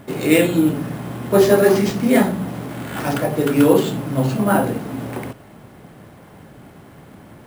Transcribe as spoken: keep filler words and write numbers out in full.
Él pues se resistía hasta que Dios no su madre